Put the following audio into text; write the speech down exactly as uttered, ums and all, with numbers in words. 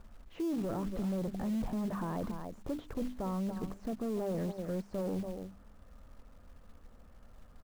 Shoes were often made of untanned hide, stitched with thongs with several layers for a sole.